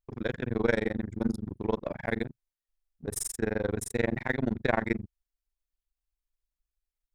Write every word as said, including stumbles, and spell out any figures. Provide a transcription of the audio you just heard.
وفي الآخر هواية يعني مش بانزل بطولات أو حاجة، بس بس هي يعني حاجة ممتعة جدًا.